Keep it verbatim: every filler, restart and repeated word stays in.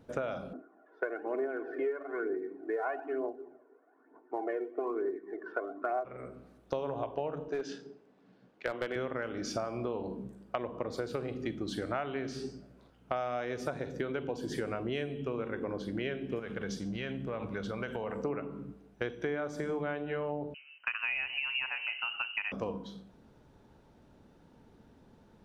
Esta ceremonia de cierre de, de año, momento de exaltar todos los aportes que han venido realizando a los procesos institucionales, a esa gestión de posicionamiento, de reconocimiento, de crecimiento, de ampliación de cobertura. Este ha sido un año para todos.